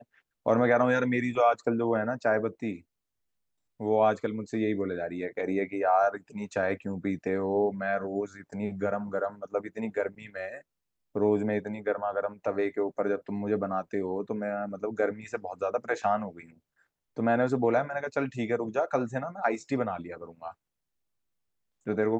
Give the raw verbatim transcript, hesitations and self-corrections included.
और मैं कह रहा हूँ यार, मेरी जो आजकल जो वो है ना चाय पत्ती, वो आजकल मुझसे यही बोले जा रही है, कह रही है कि यार इतनी चाय क्यों पीते हो, मैं रोज इतनी गरम गरम, मतलब इतनी गर्मी में रोज मैं इतनी गर्मा गर्म तवे के ऊपर जब तुम मुझे बनाते हो तो मैं मतलब गर्मी से बहुत ज्यादा परेशान हो गई हूँ। तो मैंने उसे बोला है, मैंने कहा चल ठीक है रुक जा, कल से ना मैं आइस टी बना लिया करूंगा। तो तेरे को